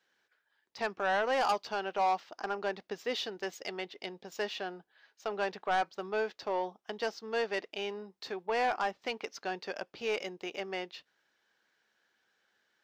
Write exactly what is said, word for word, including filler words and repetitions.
Temporarily, I'll turn it off, and I'm going to position this image in position. So I'm going to grab the Move tool and just move it in to where I think it's going to appear in the image.